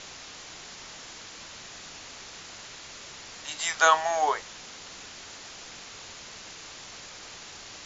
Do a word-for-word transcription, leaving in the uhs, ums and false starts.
Иди домой.